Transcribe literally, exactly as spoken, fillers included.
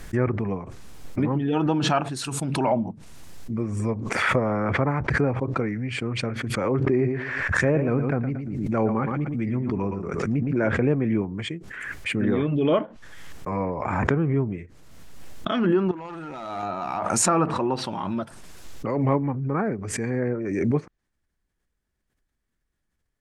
مليار دولار. مية تمام. مليار ده مش عارف يصرفهم طول عمره. بالظبط. ف... فانا قعدت كده افكر يمين شمال مش عارف ايه، فقلت ايه، تخيل لو انت مية، لو معاك مية مليون دولار دلوقتي، مية، لا خليها مليون ماشي، مش مليار. مليون دولار. اه هتعمل بيهم ايه؟ اه مليون دولار آه، سهل تخلصهم عامة. لا، ما هم ما انا عارف، بس يعني بص